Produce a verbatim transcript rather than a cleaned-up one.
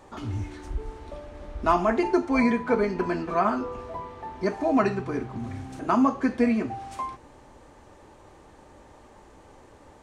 நாம் மடிந்து போயிருக்க வேண்டும் என்றால் எப்போ மடிந்து போயிருக்க முடியும்? நமக்கு தெரியும்.